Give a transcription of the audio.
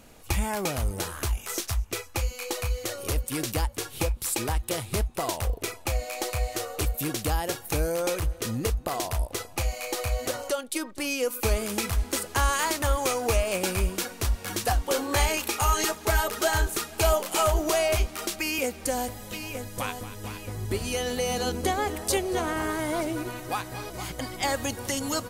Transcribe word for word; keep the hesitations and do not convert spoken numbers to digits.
paralyzed. If you got hips like a hippo, if you got a third nipple, but don't you be afraid, 'cause I know a way that will make all your problems go away. Be a duck, be a duck, be a little duck tonight, and everything will